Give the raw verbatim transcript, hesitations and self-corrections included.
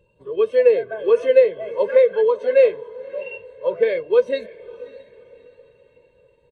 What's your name? What's your name? Okay, but what's your name? Okay, what's his...